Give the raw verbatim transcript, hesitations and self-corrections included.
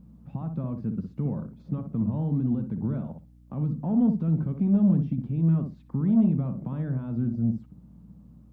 hot dogs at the store, snuck them home, and lit the grill. I was almost done cooking them when she came out screaming about fire hazards and